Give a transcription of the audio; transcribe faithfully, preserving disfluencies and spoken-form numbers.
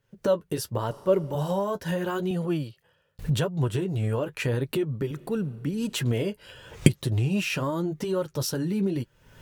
तब इस बात पर बहुत हैरानी हुई जब मुझे न्यूयॉर्क शहर के बिलकुल बीच में इतनी शांति और तसल्ली मिली।